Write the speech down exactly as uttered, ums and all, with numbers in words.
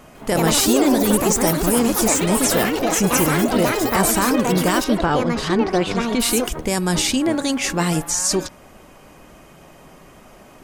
Der Maschinenring ist ein bäuerliches Netzwerk. Sind Sie Landwirt, erfahren im Gartenbau und handwerklich geschickt? Der Maschinenring Schweiz sucht